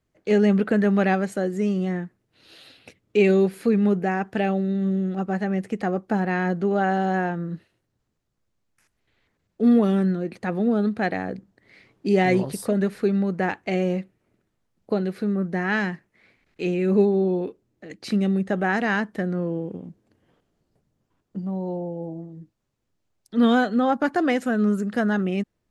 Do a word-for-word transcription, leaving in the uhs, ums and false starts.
Eu lembro quando eu morava sozinha, eu fui mudar para um apartamento que estava parado há um ano. Ele estava um ano parado. E aí que Nossa. quando eu fui mudar, é, quando eu fui mudar, eu eh, tinha muita barata no, no, no, no apartamento, né, nos encanamentos.